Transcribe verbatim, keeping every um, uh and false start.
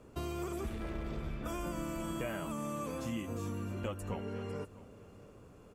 down g h dot com